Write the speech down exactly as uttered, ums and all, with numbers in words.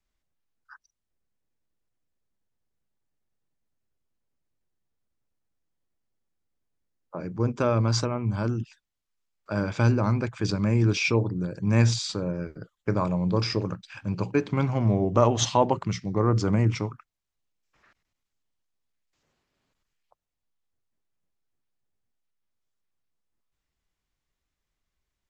طيب وانت مثلا هل آه، فهل عندك في زمايل الشغل ناس آه، كده على مدار شغلك انتقيت منهم وبقوا اصحابك مش مجرد زمايل شغل؟